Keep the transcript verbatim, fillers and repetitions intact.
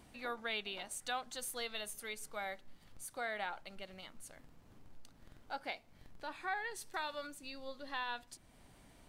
your radius. Don't just leave it as three squared. Square it out and get an answer. Okay, the hardest problems you will have to